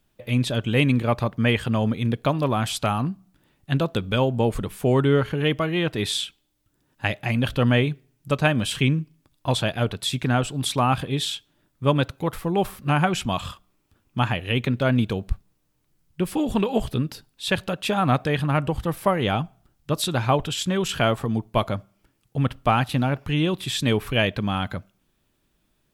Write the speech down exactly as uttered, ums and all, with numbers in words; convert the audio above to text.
eens uit Leningrad had meegenomen in de kandelaar staan en dat de bel boven de voordeur gerepareerd is. Hij eindigt ermee dat hij misschien, als hij uit het ziekenhuis ontslagen is, wel met kort verlof naar huis mag, maar hij rekent daar niet op. De volgende ochtend zegt Tatjana tegen haar dochter Varja dat ze de houten sneeuwschuiver moet pakken om het paadje naar het prieeltje sneeuw vrij te maken.